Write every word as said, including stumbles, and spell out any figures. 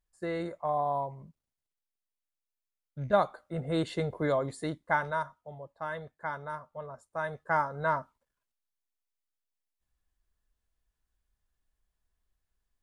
say um duck in Haitian Creole. You say cana one more time, cana one last time, cana.